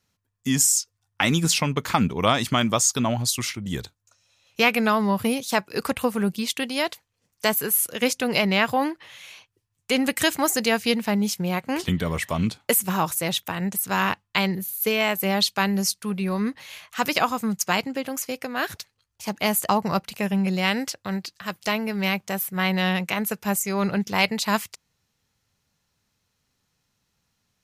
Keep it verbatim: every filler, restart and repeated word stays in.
ist einiges schon bekannt, oder? Ich meine, was genau hast du studiert? Ja, genau, Mori. Ich habe Ökotrophologie studiert. Das ist Richtung Ernährung. Den Begriff musst du dir auf jeden Fall nicht merken. Klingt aber spannend. Es war auch sehr spannend. Es war ein sehr, sehr spannendes Studium. Habe ich auch auf dem zweiten Bildungsweg gemacht. Ich habe erst Augenoptikerin gelernt und habe dann gemerkt, dass meine ganze Passion und Leidenschaft